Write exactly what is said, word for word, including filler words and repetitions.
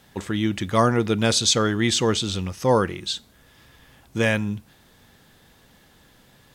for you to garner the necessary resources and authorities, then